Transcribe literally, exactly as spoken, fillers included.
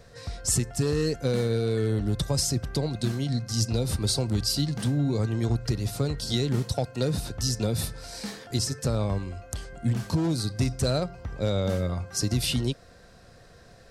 C'était euh, le trois septembre deux mille dix-neuf, me semble-t-il, d'où un numéro de téléphone qui est le trente-neuf dix-neuf. Et c'est un, une cause d'État, euh, c'est défini.